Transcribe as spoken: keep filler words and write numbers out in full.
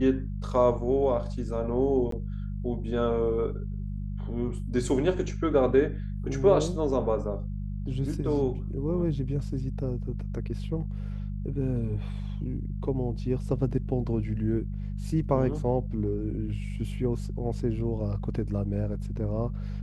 de travaux artisanaux ou bien euh, euh, des souvenirs que tu peux garder, que tu peux acheter Ouais, dans un bazar. je saisis. Plutôt, bi- Ouais, ouais. ouais, j'ai bien saisi ta, ta, ta- ta question. Eh ben, pff, comment dire, ça va dépendre du lieu. Si par Mhm. exemple euh, je suis au- en séjour à côté de la mer, et cetera,